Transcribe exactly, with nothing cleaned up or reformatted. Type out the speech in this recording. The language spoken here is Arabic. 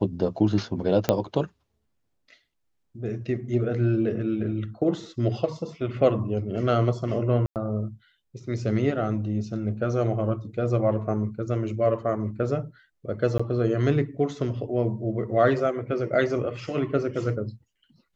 خد كورسز في مجالاتها اكتر. بت- يبقى ال- ال- الكورس مخصص للفرد، يعني أنا مثلا أقول له أنا اسمي سمير، عندي سن كذا، مهاراتي كذا، بعرف أعمل كذا، مش بعرف أعمل كذا، بقى كذا وكذا، يعمل لي كورس مخ... و... و... وعايز أعمل كذا، عايز أبقى في شغلي كذا كذا كذا.